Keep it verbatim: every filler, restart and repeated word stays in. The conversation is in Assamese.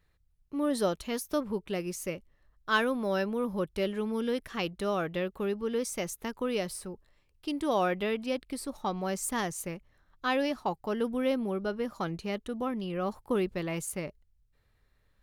মোৰ যথেষ্ট ভোক লাগিছে আৰু মই মোৰ হোটেল ৰুমলৈ খাদ্য অৰ্ডাৰ কৰিবলৈ চেষ্টা কৰি আছোঁ কিন্তু অৰ্ডাৰ দিয়াত কিছু সমস্যা আছে আৰু এই সকলোবোৰে মোৰ বাবে সন্ধিয়াটো বৰ নীৰস কৰি পেলাইছে।